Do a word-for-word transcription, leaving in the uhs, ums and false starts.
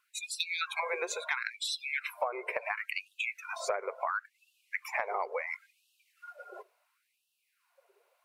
Since the music's moving, this is going to be so much fun connecting to the side of the park. I cannot wait.